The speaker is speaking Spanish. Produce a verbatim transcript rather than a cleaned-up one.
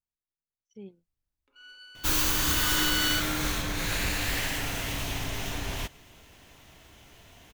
Sí.